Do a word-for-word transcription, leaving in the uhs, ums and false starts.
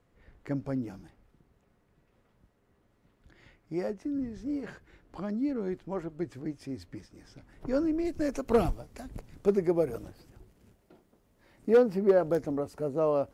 компаньоны. И один из них планирует, может быть, выйти из бизнеса. И он имеет на это право, так, по договоренности. И он тебе об этом рассказал,